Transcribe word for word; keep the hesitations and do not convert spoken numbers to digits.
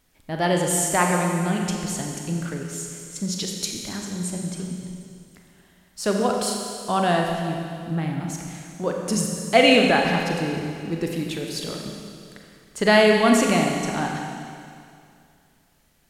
Now that is a staggering ninety percent increase since just two thousand seventeen. So what on earth, you may ask, what does any of that have to do with the future of story? Today, once again, to, uh,